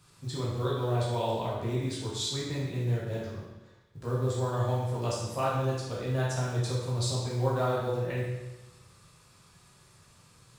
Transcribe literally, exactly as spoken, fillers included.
into when burglarized while our babies were sleeping in their bedroom. The burglars were in our home for less than five minutes, but in that time they took from us something more valuable than anything.